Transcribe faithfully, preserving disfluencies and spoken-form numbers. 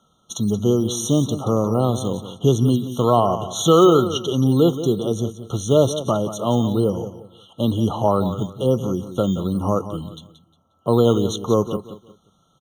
In the very scent of her arousal, his meat throbbed, surged, and lifted as if possessed by its own will, and he hardened with every thundering heartbeat. Aurelius groped